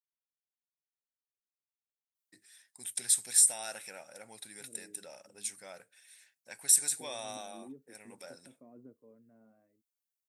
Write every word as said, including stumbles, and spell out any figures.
con tutte le superstar, che era, era molto divertente Eh, da, da giocare. Eh, queste cose sì, no, bello. qua Io feci erano la stessa belle. cosa con eh,